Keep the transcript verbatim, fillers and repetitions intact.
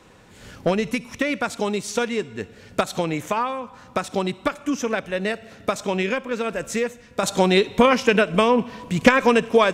On est écouté parce qu'on est solide, parce qu'on est fort, parce qu'on est partout sur la planète, parce qu'on est représentatif, parce qu'on est proche de notre monde, puis quand on a de quoi